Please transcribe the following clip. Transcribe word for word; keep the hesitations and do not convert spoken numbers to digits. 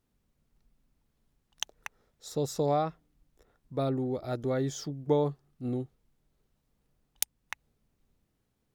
Sosoa balu aduai sugbonu.